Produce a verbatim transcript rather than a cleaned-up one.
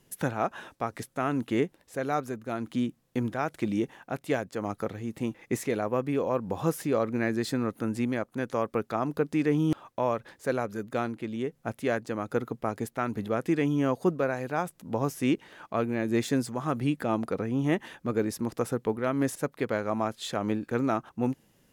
اس طرح پاکستان کے سیلاب زدگان کی امداد کے لیے عطیات جمع کر رہی تھیں۔ اس کے علاوہ بھی اور بہت سی آرگنائزیشن اور تنظیمیں اپنے طور پر کام کرتی رہی ہیں اور سیلاب زدگان کے لیے عطیات جمع کر کے پاکستان بھجواتی رہی ہیں، اور خود براہ راست بہت سی آرگنائزیشنز وہاں بھی کام کر رہی ہیں، مگر اس مختصر پروگرام میں سب کے پیغامات شامل کرنا ممکن